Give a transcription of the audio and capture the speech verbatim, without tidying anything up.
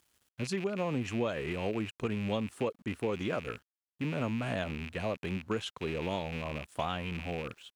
As he went on his way, always putting one foot before the other, he met a man galloping briskly along on a fine horse.